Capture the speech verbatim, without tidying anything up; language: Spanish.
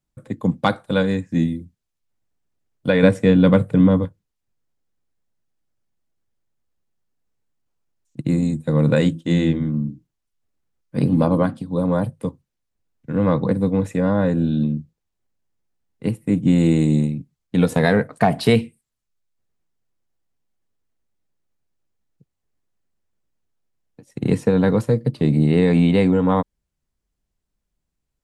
Es compacta a la vez y la gracia es la parte del mapa. Y te acordáis que mm, hay un mapa más que jugamos harto, pero no me acuerdo cómo se llamaba el este que, que lo sacaron, caché. Sí, esa era la cosa de caché, que era, que era una mapa